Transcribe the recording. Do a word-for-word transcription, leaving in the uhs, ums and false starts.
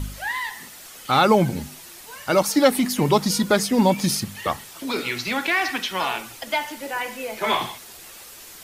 Allons bon. Alors, si la fiction d'anticipation n'anticipe pas... We'll use the orgasmatron. That's a good idea. Come on.